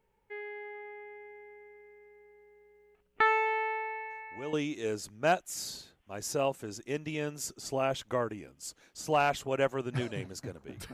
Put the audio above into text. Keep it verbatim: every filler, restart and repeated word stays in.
Willie is Mets. Myself is Indians slash Guardians slash whatever the new name is going to be.